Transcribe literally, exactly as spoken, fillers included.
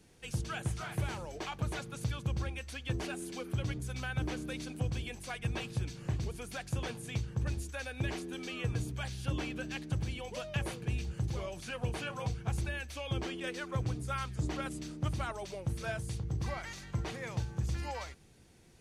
Stress, Pharaoh, I possess the skills to bring it to your chest with lyrics and manifestation for the entire nation. With His Excellency, Prince standing next to me, and especially the extra P on the S P twelve hundred. I stand tall and be a hero when times are stressed. The Pharaoh won't fess. Crush, kill, destroy.